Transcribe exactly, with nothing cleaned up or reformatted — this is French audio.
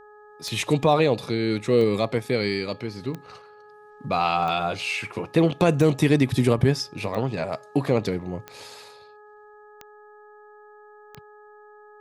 Si je comparais entre, tu vois, rap F R et rap U S et tout, bah, je vois tellement pas d'intérêt d'écouter du rap U S. Genre, vraiment, il y a aucun intérêt pour moi.